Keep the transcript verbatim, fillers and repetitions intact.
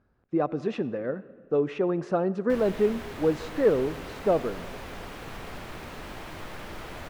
The opposition there, though showing signs of relenting, was still stubborn.